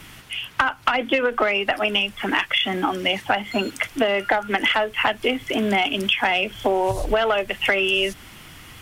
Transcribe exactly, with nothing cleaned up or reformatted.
Uh, I do agree that we need some action on this. I think the government has had this in their in tray for well over three years